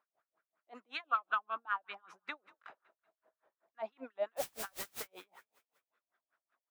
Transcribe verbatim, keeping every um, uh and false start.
En del av dem var med vid hans dop. När himlen öppnade sig